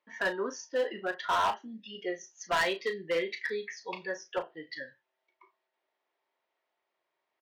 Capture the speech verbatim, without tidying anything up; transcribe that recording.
Verluste übertrafen die des Zweiten Weltkriegs um das Doppelte.